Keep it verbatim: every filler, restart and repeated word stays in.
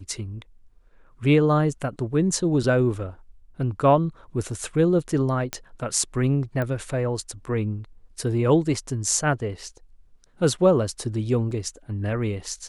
eating, realized that the winter was over and gone with the thrill of delight that spring never fails to bring to the oldest and saddest, as well as to the youngest and merriest.